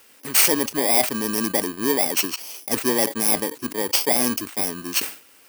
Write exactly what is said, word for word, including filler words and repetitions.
And so much more often than anybody realizes, I feel like now that people are trying to find these